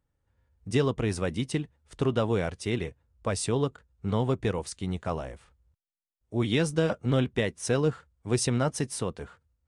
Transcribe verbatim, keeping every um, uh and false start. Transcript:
Делопроизводитель в трудовой артели, поселок Новоперовский Николаев. Уезда ноль пять целых восемнадцать сотых.